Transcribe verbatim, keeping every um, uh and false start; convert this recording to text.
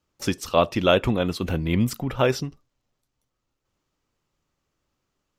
Aufsichtsrat die Leitung eines Unternehmens gutheißen?